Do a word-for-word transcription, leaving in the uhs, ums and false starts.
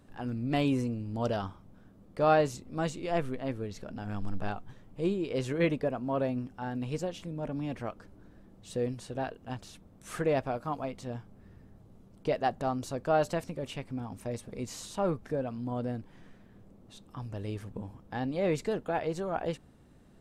an amazing modder. Guys, most every everybody's got to know who I'm on about. He is really good at modding, and he's actually modding me a truck soon, so that that's pretty epic. I can't wait to get that done. So guys, definitely go check him out on Facebook. He's so good at modding, it's unbelievable. And yeah, he's good. Great. He's alright. He's